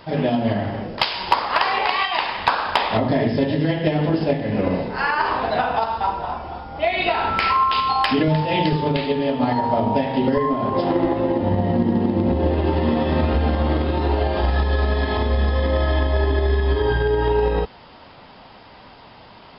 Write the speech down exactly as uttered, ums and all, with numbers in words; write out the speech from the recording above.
Down there. Okay, set your drink down for a second. Uh, there you go. You know it's dangerous when they give me a microphone. Thank you very much.